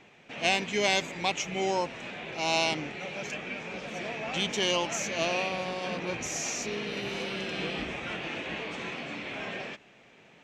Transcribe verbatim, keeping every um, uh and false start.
And you have much more um, details. Uh, let's see.